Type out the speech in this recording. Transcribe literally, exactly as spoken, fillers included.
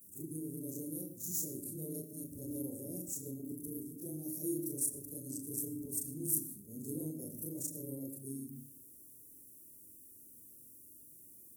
Drugie wydarzenie, dzisiaj kinoletnie plenerowe przy Domu Kultury w Lipianach, a jutro spotkanie z gwiazdami polskiej muzyki. Będzie Lombard, Tomasz Karolak i